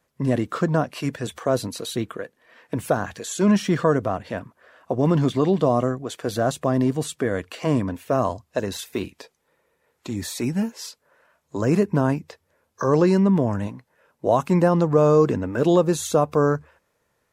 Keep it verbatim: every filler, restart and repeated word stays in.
and yet he could not keep his presence a secret. In fact, as soon as she heard about him, a woman whose little daughter was possessed by an evil spirit came and fell at his feet. Do you see this? Late at night, early in the morning, walking down the road in the middle of his supper,